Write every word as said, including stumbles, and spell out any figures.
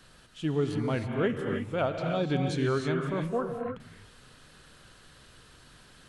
She was mighty great for a vet, and I didn't see her again for a fortnight.